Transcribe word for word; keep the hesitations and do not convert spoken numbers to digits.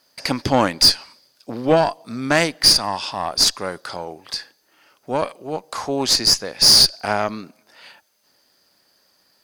Second point, what makes our hearts grow cold? What what causes this? Um,